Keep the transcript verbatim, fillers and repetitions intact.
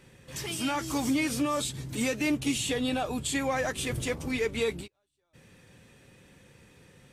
Znaków nie znasz, jedynki się nie nauczyła, jak się wciepuje biegi.